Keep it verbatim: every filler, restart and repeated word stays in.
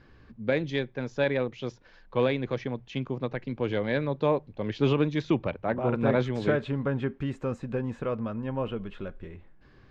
będzie ten serial przez kolejnych osiem odcinków na takim poziomie, no to, to myślę, że będzie super, tak? Bartek, bo na razie w mówię... trzecim będzie Pistons i Dennis Rodman, nie może być lepiej.